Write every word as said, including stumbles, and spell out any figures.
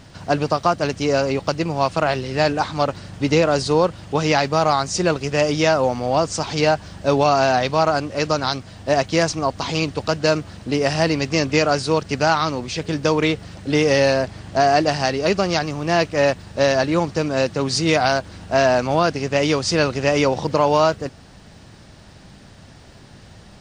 البطاقات التي يقدمها فرع الهلال الأحمر بدير الزور، وهي عبارة عن سلل غذائية ومواد صحية، وعبارة أيضا عن أكياس من الطحين تقدم لأهالي مدينة دير الزور تباعا وبشكل دوري للأهالي. أيضا يعني هناك اليوم تم توزيع مواد غذائية وسلل غذائية وخضروات.